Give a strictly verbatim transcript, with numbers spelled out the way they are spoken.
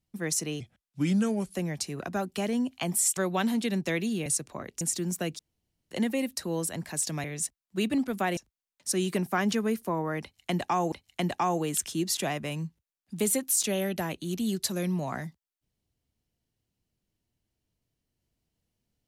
University, we know a thing or two about getting and for one hundred thirty years support students like innovative tools and customizers we've been providing so you can find your way forward and al- and always keep striving. Visit strayer dot e d u to learn more.